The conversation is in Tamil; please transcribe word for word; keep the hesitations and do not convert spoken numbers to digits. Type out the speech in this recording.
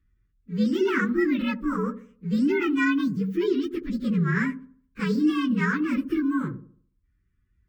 வெளியில அம்பு விடுறப்போ வில்லோட நாணை இவ்வளவு இழுத்து பிடிக்கணுமா? கையில நான் அறுத்துருமோ?